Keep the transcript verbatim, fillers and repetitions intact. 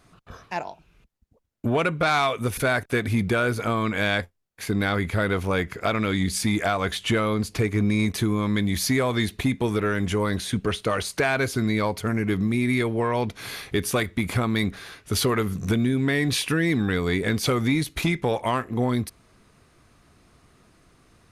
at all. What about the fact that he does own X, and now he kind of like, I don't know, you see Alex Jones take a knee to him, and you see all these people that are enjoying superstar status in the alternative media world. It's like becoming the sort of the new mainstream, really. And so these people aren't going to